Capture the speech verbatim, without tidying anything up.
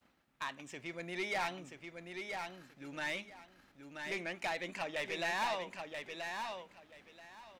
อ่านหนังสือพิมพ์วันนี้หรือยังหนังสือพิมพ์วันนี้หรือยังรู้ไหมรู้ไหมเรื่องนั้นกลายเป็นข่าวใหญ่ไปแล้วเป็นข่าวใหญ่ไปแล้ว